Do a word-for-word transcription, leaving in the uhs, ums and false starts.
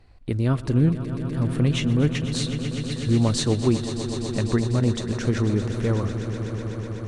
In the afternoon, come Phoenician merchants, to whom I sell wheat and bring money to the treasury of the pharaoh.